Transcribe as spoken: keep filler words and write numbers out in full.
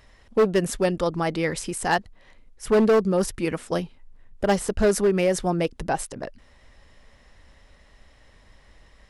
"We've been swindled, my dears," he said. "Swindled most beautifully. But I suppose we may as well make the best of it."